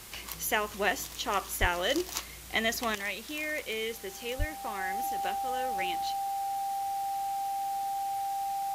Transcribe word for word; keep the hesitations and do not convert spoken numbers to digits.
Southwest chopped salad. And this one right here is the Taylor Farms Buffalo Ranch